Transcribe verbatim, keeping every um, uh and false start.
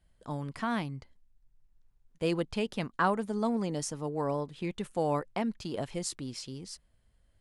own kind. They would take him out of the loneliness of a world heretofore empty of his species,